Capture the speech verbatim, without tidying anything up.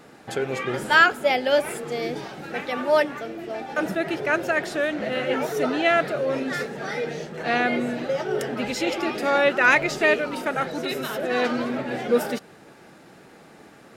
Schöner Schluss. Es war auch sehr lustig mit dem Hund und so. Wir haben es wirklich ganz arg schön äh, inszeniert und ähm, die Geschichte toll dargestellt und ich fand auch gut, dass es ähm, lustig